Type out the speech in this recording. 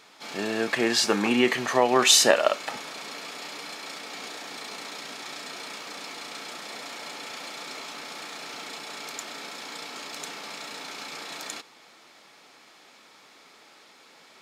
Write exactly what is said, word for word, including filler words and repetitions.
Okay, this is the media controller setup.